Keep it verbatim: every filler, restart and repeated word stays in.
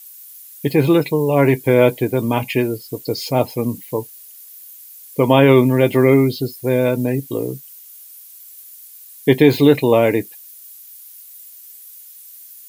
It is little I repair to the matches of the southern folk, though my own red roses there may blow. It is little I repair.